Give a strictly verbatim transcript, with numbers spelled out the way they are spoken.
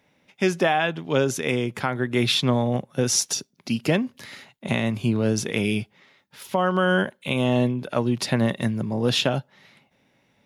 His dad was a Congregationalist deacon, and he was a farmer and a lieutenant in the militia.